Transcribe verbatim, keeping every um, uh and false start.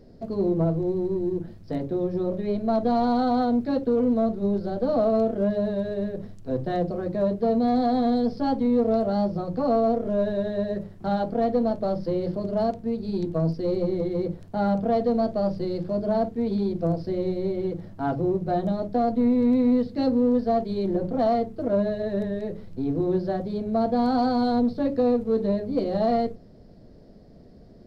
Comme à vous, c'est aujourd'hui, madame, que tout le monde vous adore. Peut-être que demain, ça durera encore. Après-demain passé, faudra plus y penser. Après-demain passé, faudra plus y penser. À vous, bien entendu, ce que vous a dit le prêtre. Il vous a dit, madame, ce que vous deviez être.